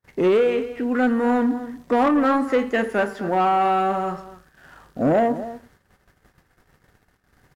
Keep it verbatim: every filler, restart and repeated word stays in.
Et tout le monde commençait à s'asseoir. On